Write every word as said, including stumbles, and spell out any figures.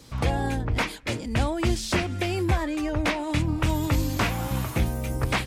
When you know you should be money, you're wrong.